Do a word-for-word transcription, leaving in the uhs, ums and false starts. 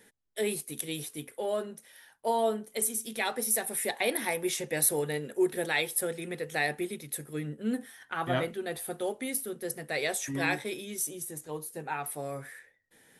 Richtig, richtig. Und, und es ist, ich glaube, es ist einfach für einheimische Personen ultra leicht, so eine Limited Liability zu gründen. Aber wenn Ja. du nicht von da bist und das nicht deine Mhm. Erstsprache ist, ist es trotzdem einfach.